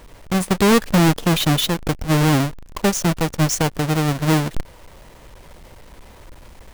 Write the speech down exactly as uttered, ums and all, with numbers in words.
As the veiled communication shaped the three men, Cole Simpleton sat the little aggrieved.